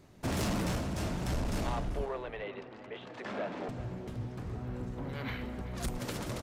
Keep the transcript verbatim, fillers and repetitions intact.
Op four eliminated. Mission successful.